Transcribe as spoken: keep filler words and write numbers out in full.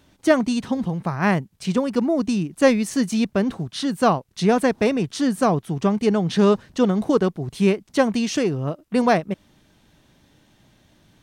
降低通膨法案，其中一个目的在于刺激本土制造，只要在北美制造组装电动车，就能获得补贴，降低税额。另外，